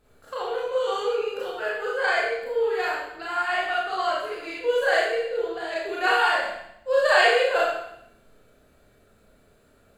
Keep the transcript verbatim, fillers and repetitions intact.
เขานะมึงเขาเป็นผู้ชายที่กูอยากได้มาตลอดชีวิตผู้ชายที่ดูแลกูได้ผู้ชายที่แบบ